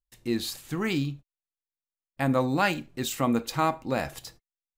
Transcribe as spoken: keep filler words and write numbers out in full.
is three, and the light is from the top left.